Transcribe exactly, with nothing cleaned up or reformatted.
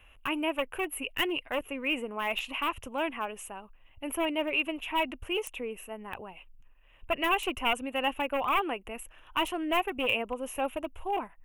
I never could see any earthly reason why I should have to learn how to sew, and so I never even tried to please Teresa in that way. But now she tells me that if I go on like this, I shall never be able to sew for the poor.